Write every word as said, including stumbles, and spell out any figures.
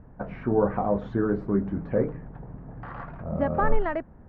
not sure how seriously to take. Uh,